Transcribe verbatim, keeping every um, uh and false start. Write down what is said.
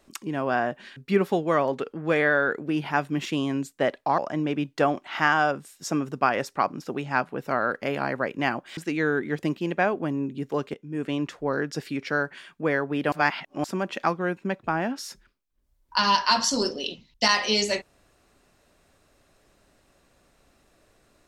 you know, a beautiful world where we have machines that are and maybe don't have some of the bias problems that we have with our A I right now. Is that you're you're thinking about when you look at moving towards a future where we don't have so much algorithmic bias? Uh, absolutely. That is a